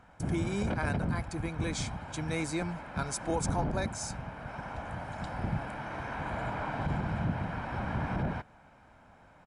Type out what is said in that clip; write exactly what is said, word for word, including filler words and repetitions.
P E and Active English Gymnasium and Sports Complex.